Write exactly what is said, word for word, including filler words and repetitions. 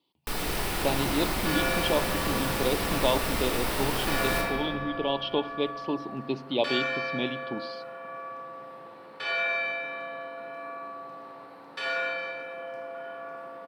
Seine ersten wissenschaftlichen Interessen galten der Erforschung des Kohlenhydratstoffwechsels und des Diabetes mellitus.